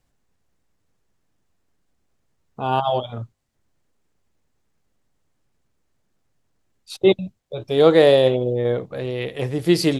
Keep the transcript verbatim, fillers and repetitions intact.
Ah, bueno. Sí, pues te digo que eh, es difícil